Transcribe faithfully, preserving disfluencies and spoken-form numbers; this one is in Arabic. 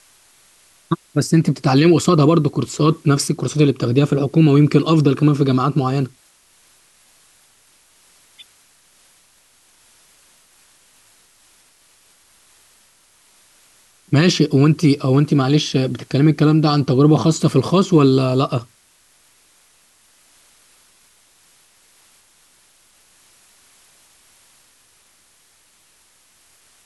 بس انت بتتعلمي قصادها برضه كورسات، نفس الكورسات اللي بتاخديها في الحكومه، ويمكن افضل كمان في جامعات معينه. ماشي. وانت او انت معلش بتتكلمي الكلام ده عن تجربه خاصه في الخاص ولا لا؟